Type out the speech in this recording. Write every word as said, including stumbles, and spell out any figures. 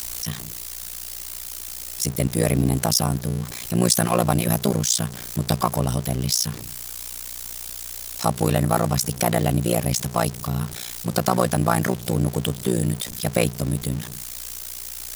Sitten pyöriminen tasaantuu ja muistan olevani yhä Turussa, mutta Kakola-hotellissa. Hapuilen varovasti kädelläni viereistä paikkaa, mutta tavoitan vain ruttuun nukutut tyynyt ja peittomytyn.